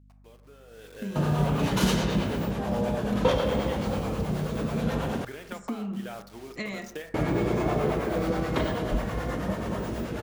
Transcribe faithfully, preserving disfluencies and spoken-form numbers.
Grande é uma família, as ruas, é.